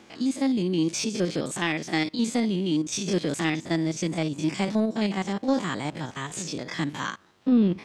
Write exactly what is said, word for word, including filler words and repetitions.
一三零零七九九三二三一三零零七九九三二三呢，现在已经开通，欢迎大家拨打来表达自己的看法。嗯。